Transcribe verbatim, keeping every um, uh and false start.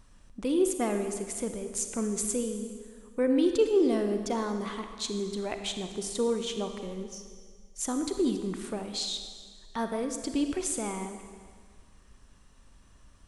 These various exhibits from the sea were immediately lowered down the hatch in the direction of the storage lockers, some to be eaten fresh, others to be preserved.